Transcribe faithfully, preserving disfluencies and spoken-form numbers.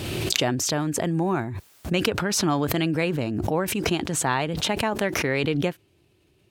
gemstones, and more. Make it personal with an engraving, or if you can't decide, check out their curated gift